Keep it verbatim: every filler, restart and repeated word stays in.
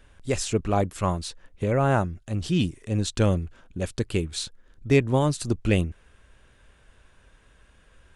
"Yes," replied Franz, "here I am," and he, in his turn, left the caves. They advanced to the plain.